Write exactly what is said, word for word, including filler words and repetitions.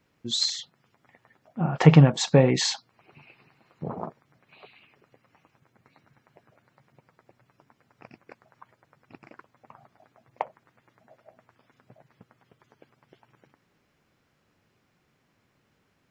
uh, taking up space.